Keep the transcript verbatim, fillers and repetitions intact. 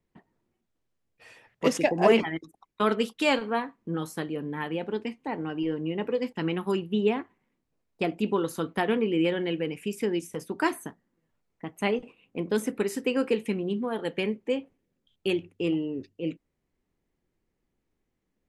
Es Porque que como hay, era del sector de izquierda, no salió nadie a protestar, no ha habido ni una protesta, menos hoy día que al tipo lo soltaron y le dieron el beneficio de irse a su casa. ¿Cachai? Entonces, por eso te digo que el feminismo de repente, el, el, el